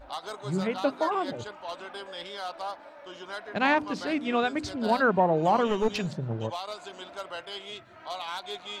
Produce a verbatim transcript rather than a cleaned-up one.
You hate the Father. And I have to say, you know, that makes me wonder about a lot of religions in the world.